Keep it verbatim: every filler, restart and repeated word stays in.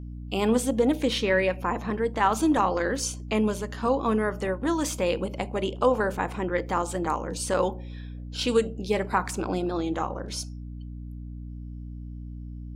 Anne was the beneficiary of five hundred thousand dollars and was the co-owner of their real estate with equity over five hundred thousand dollars, so she would get approximately a million dollars.